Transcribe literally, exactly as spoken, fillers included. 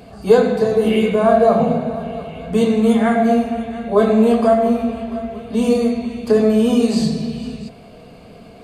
يبتلي عباده بالنعم والنقم لتمييز